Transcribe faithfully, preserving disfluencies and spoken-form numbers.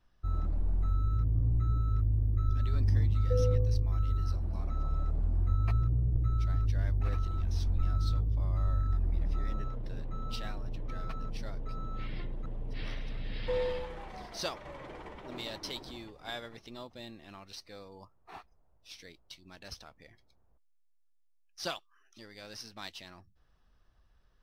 I do encourage you guys to get this mod. It is a lot of fun. Try and drive with, and you gotta swing out so far. I mean, if you're into the challenge of driving the truck, it's a lot of fun. So, let me uh, take you. I have everything open, and I'll just go straight to my desktop here. So, here we go. This is my channel.